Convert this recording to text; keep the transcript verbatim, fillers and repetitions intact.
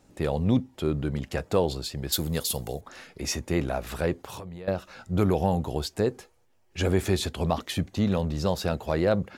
C'était en août deux mille quatorze, si mes souvenirs sont bons, et c'était la vraie première de Laurent Grossetête. J'avais fait cette remarque subtile en disant « c'est incroyable,